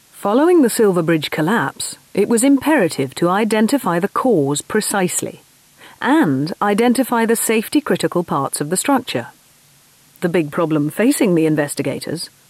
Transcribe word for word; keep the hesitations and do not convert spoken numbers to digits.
Following the Silver Bridge collapse, it was imperative to identify the cause precisely, and identify the safety-critical parts of the structure. The big problem facing the investigators